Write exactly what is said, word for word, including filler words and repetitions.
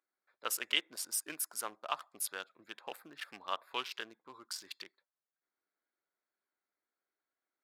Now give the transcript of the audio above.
Das Ergebnis ist insgesamt beachtenswert und wird hoffentlich vom Rat vollständig berücksichtigt.